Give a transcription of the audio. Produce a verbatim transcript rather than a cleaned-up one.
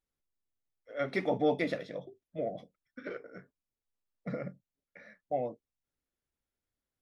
結構冒険者でしょ。もう。もう